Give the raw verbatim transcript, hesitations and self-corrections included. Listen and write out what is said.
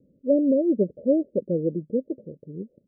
One knows, of course, that there will be difficulties.